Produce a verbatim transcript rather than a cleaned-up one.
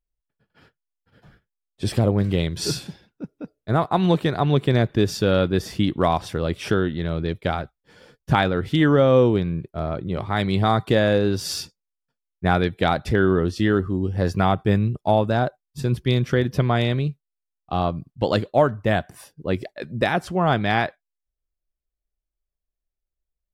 Just got to win games. And I'm looking, I'm looking at this, uh, this Heat roster. Like, sure, you know, they've got Tyler Hero and, uh, you know, Jaime Jaquez. Now they've got Terry Rozier, who has not been all that since being traded to Miami. Um, but like our depth, like that's where I'm at.